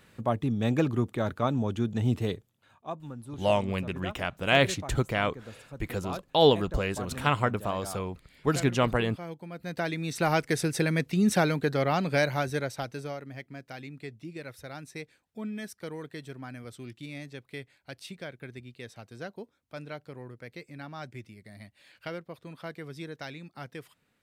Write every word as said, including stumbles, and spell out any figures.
Party mangle group के अरकान मौजूद नहीं थे। Long-winded recap that I actually took out because it was all over the place. It was kind of hard to follow, so we're just going to jump right in. हुकूमत ने तालीमी इस्लाहात के सिलसिले में तीन सालों के दौरान गैर हाजिर असातिज़ा और महकमा तालीम के दीगर अफसरान से उन्नीस करोड़ के जुर्माने वसूल किए हैं, जबकि अच्छी कारकर्दगी के असातिज़ा को पंद्रह करोड़ रुपए के इनामात भी दिए गए हैं। खैबर पख्तूनख्वा के वज़ीर तालीम आतिफ